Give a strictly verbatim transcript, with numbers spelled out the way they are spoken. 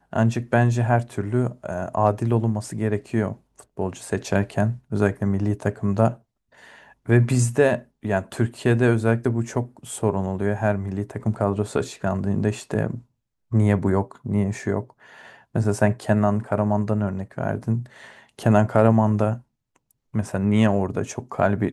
Ancak bence her türlü e, adil olunması gerekiyor futbolcu seçerken, özellikle milli takımda. Ve bizde, yani Türkiye'de özellikle bu çok sorun oluyor. Her milli takım kadrosu açıklandığında işte niye bu yok, niye şu yok. Mesela sen Kenan Karaman'dan örnek verdin. Kenan Karaman da mesela niye orada çok kalbi